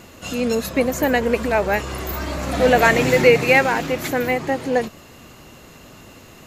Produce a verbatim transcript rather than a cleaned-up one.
कि नोज पे ना सनक निकला हुआ है, वो लगाने के लिए दे दिया है। आते समय तक लग